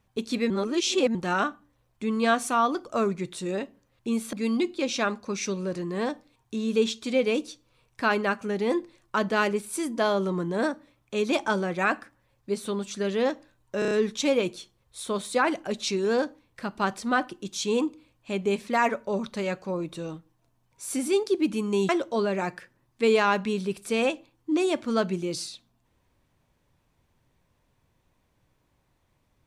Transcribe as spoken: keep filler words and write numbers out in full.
Ekibim Nalışyem'da Dünya Sağlık Örgütü, insan günlük yaşam koşullarını iyileştirerek kaynakların adaletsiz dağılımını ele alarak ve sonuçları ölçerek sosyal açığı kapatmak için hedefler ortaya koydu. Sizin gibi dinleyici olarak veya birlikte ne yapılabilir?